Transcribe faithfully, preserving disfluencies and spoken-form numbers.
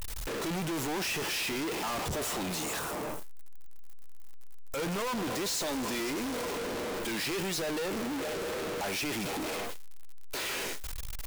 que nous devons chercher à approfondir. Un homme descendait de Jérusalem à Jéricho.